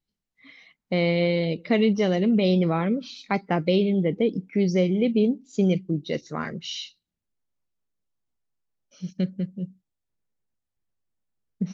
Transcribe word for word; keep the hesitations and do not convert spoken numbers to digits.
Ee, karıncaların beyni varmış. Hatta beyninde de iki yüz elli bin sinir hücresi varmış.